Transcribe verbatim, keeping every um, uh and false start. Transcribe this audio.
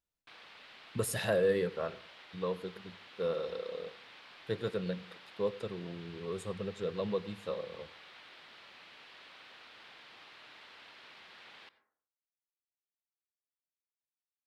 بس حقيقية فعلا، اللي هو فكرة آه، فكرة إنك تتوتر ويظهر منك زي اللمبة دي، ف